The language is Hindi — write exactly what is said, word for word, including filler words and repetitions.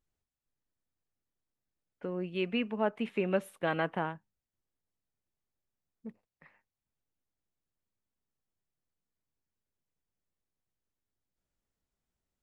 तो ये भी बहुत ही फेमस गाना था।